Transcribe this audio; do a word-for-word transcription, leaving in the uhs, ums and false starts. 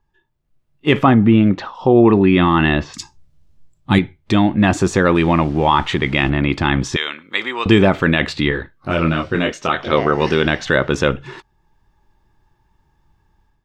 if I'm being totally honest, I don't necessarily want to watch it again anytime soon. Maybe we'll do that for next year. I don't know. For next October, yeah. We'll do an extra episode.